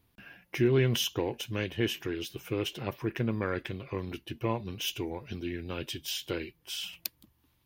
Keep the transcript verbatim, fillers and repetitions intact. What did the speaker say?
Julian Scott made history as the first African-American owned department store in the United States.